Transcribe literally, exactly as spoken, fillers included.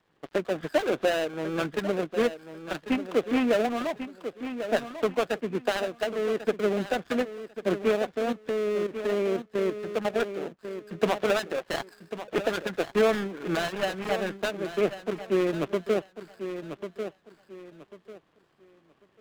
Soy consejero, o sea, no, no entiendo por qué cinco sí y a uno no. Cinco sí y a uno no. Son cosas que quizás al alcalde debe preguntársele por qué razón se, se, se, se toma puesto, se toma solamente. O sea, esta presentación me haría a mí a pensar de que es porque nosotros, porque nosotros, porque nosotros